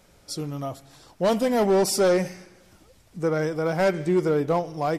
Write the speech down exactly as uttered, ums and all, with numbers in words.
soon enough. One thing I will say that I that I had to do that I don't like